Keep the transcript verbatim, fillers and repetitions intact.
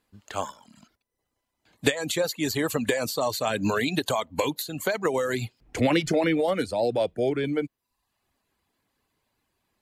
Tom. Dan Chesky is here from Dan's Southside Marine to talk boats in February. twenty twenty-one is all about boat inventory.